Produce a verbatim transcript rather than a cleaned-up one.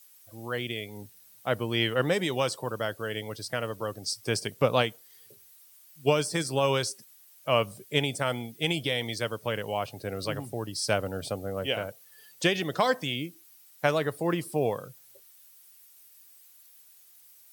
rating, I believe, or maybe it was quarterback rating, which is kind of a broken statistic, but like was his lowest of any time, any game he's ever played at Washington. It was like mm-hmm. a forty-seven or something like yeah. that. J J McCarthy had like a forty-four.